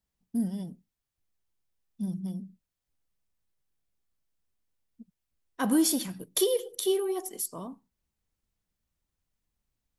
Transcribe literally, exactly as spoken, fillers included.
うんうん。うんうん。あ、ブイシーひゃく。黄、黄色いやつですか？